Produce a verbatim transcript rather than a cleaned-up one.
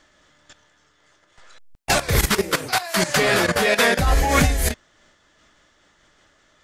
Viene la policía.